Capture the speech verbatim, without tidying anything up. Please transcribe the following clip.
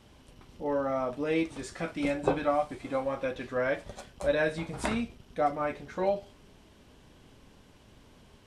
or uh, blade, just cut the ends of it off if you don't want that to drag. But as you can see, got my control.